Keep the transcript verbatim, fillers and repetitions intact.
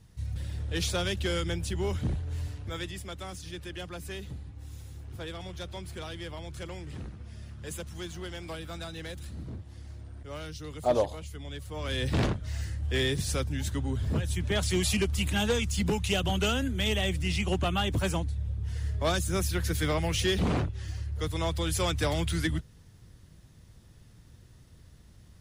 Et je savais que même Thibaut m'avait dit ce matin, si j'étais bien placé, il fallait vraiment que j'attende parce que l'arrivée est vraiment très longue. Et ça pouvait se jouer même dans les vingt derniers mètres. Et voilà, je réfléchis Alors. pas, je fais mon effort et, et ça a tenu jusqu'au bout. Ouais, super, c'est aussi le petit clin d'œil, Thibaut qui abandonne, mais la F D J Groupama est présente. Ouais, c'est ça, c'est sûr que ça fait vraiment chier. Quand on a entendu ça, on était vraiment tous dégoûtés.